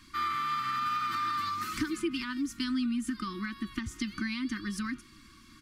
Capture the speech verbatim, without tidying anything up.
Come see the Addams Family musical. We're at the Festive Grand at Resorts.